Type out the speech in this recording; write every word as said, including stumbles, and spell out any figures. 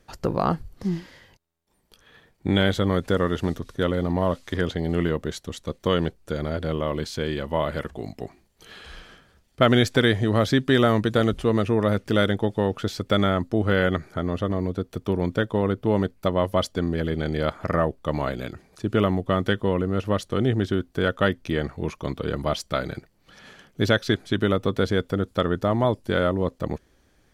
mahtavaa. Mm. Näin sanoi terrorismin tutkija Leena Malkki Helsingin yliopistosta. Toimittajana edellä oli Seija Vaaherkumpu. Pääministeri Juha Sipilä on pitänyt Suomen suurlähettiläiden kokouksessa tänään puheen. Hän on sanonut, että Turun teko oli tuomittava, vastenmielinen ja raukkamainen. Sipilän mukaan teko oli myös vastoin ihmisyyttä ja kaikkien uskontojen vastainen. Lisäksi Sipilä totesi, että nyt tarvitaan malttia ja luottamusta.